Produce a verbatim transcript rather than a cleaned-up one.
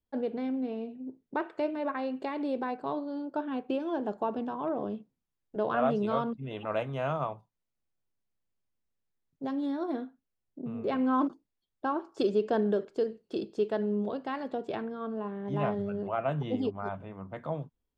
Ở Việt Nam nè, bắt cái máy bay, cái đi bay có có hai tiếng là là qua bên đó rồi. Đồ Ở ăn đó thì chị có ngon. kỷ niệm nào đáng nhớ không? Đáng nhớ hả? Đi Ừ. ăn ngon. Đó, chị chỉ cần được chứ chị chỉ cần mỗi cái là cho chị ăn ngon là Ý là là mình qua đó cái nhiều gì mà thì mình phải có một